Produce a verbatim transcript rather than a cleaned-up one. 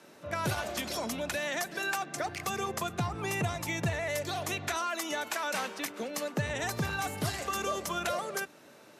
ਕਾਰਾਂ ਚ ਘੁੰਮਦੇ ਬਿਲਾ ਗੱਭਰੂ ਬਦਾਮੀ ਰੰਗ ਦੇ, ਕਾਲੀਆਂ ਕਾਰਾਂ ਚ ਘੁੰਮਦੇ ਬਿਲਾ ਗੱਭਰੂ ਬਰਾਉਨ